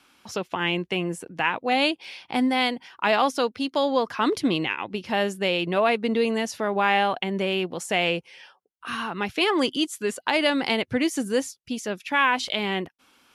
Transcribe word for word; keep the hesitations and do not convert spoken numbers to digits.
also find things that way. And then I also, people will come to me now because they know I've been doing this for a while, and they will say, ah, my family eats this item and it produces this piece of trash, and